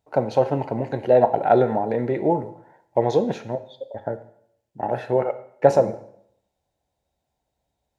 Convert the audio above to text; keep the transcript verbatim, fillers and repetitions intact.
كان بيصور فيلم كان ممكن تلاقي على الأقل المعلقين بيقولوا. هو ما أظنش إن هو بيصور حاجة، معرفش هو كسل.